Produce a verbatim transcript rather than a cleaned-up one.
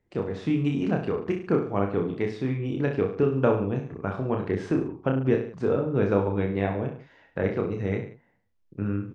Kiểu, cái suy nghĩ là, kiểu, tích cực hoặc là, kiểu, những cái suy nghĩ là, kiểu, tương đồng ấy, là không còn cái sự phân biệt giữa người giàu và người nghèo ấy. Đấy, kiểu như thế. Ừm.